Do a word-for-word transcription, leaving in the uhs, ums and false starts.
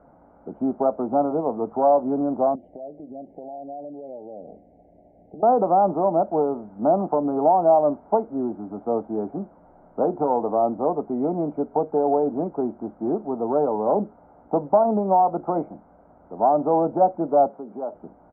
the chief representative of the twelve unions on strike against the Long Island Railroad. Today, DeVanzo met with men from the Long Island Freight Users Association. They told DeVanzo that the union should put their wage increase dispute with the railroad to binding arbitration. DeVanzo rejected that suggestion.